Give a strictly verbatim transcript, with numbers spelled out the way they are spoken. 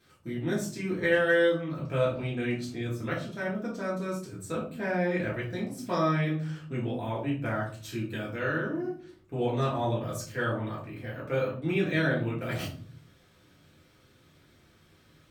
We missed you, Aaron, but we know you just needed some extra time with the dentist. It's okay. Everything's fine. We will all be back together. Well, not all of us. Kara will not be here, but me and Aaron would be back.